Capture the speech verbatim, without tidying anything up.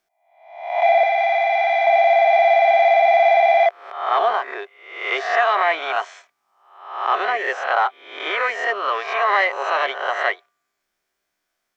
まもなく列車が参ります。危ないですから黄色い線の内側へお下がりください。